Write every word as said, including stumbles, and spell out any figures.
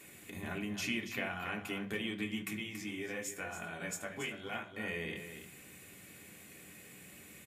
all'incirca anche in periodi di crisi resta, resta quella. E